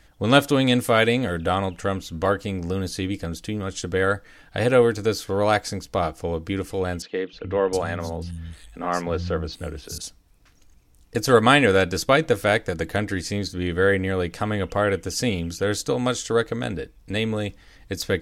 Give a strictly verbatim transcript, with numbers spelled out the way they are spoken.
When left-wing infighting or Donald Trump's barking lunacy becomes too much to bear, I head over to this relaxing spot full of beautiful landscapes, adorable animals, and harmless service notices. It's a reminder that despite the fact that the country seems to be very nearly coming apart at the seams, there's still much to recommend it. Namely, its spectacular